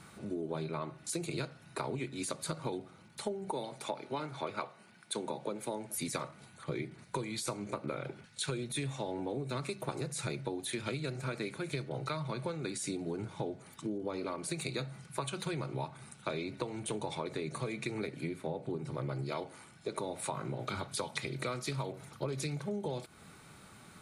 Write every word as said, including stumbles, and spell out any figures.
胡惟南星期一九月二十七號通過台灣海峽，中國軍方指責佢居心不良。隨住航母打擊群一齊部署喺印太地區嘅皇家海軍李士滿號，胡惟南星期一發出推文話，喺東中國海地區經歷與夥伴同埋盟友一個繁忙嘅合作期間之後，我哋正通過